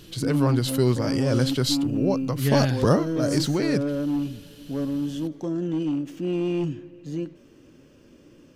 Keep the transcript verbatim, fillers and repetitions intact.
just everyone just feels like, yeah, let's just, what the yeah. fuck, bro? Like, it's weird.